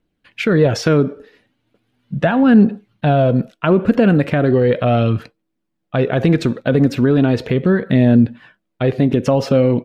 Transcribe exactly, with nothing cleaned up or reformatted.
Sure. Yeah. So that one, um, I would put that in the category of, I, I think it's a, I think it's a really nice paper, and I think it's also